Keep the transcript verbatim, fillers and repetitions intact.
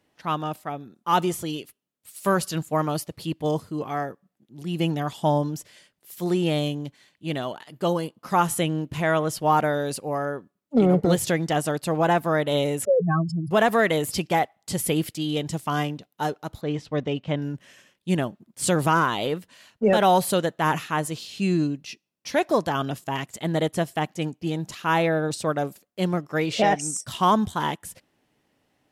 trauma from obviously first and foremost the people who are leaving their homes, fleeing, you know, going, crossing perilous waters or, you know, mm-hmm. blistering deserts or whatever it is, mountains, whatever it is to get to safety and to find a, a place where they can, you know, survive, yep. but also that that has a huge trickle down effect and that it's affecting the entire sort of immigration yes. complex.